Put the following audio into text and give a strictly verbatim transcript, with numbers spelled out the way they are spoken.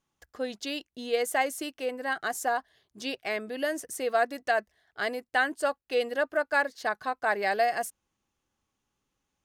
खंयचींय ईएसआयसी केंद्रां आसा जीं ॲम्ब्युलन्स सेवा दितात आनी तांचो केंद्र प्रकार शाखा कार्यालय आसा?